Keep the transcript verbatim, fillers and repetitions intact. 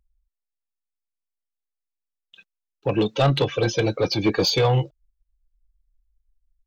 Por lo tanto ofrece la clasificación